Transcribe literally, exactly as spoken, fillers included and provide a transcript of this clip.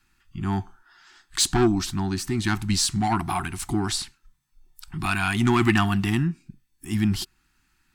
you know, exposed and all these things. You have to be smart about it, of course. But, uh, you know, every now and then, even